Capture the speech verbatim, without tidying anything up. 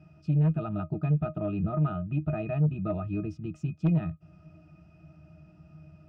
China telah melakukan patroli normal di perairan di bawah yurisdiksi China.